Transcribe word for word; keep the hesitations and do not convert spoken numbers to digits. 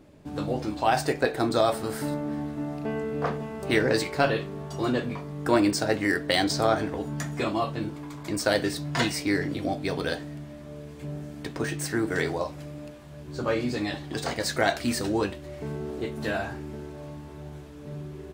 The molten plastic that comes off of here as you cut it will end up going inside your bandsaw, and it'll gum up and inside this piece here, and you won't be able to to push it through very well. So by using it just like a scrap piece of wood, it uh,